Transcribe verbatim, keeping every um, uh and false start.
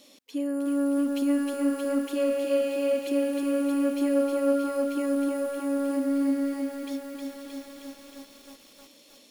Pew, pew, pew, pew, pew, pew, pew, pew, pew, pew, pew.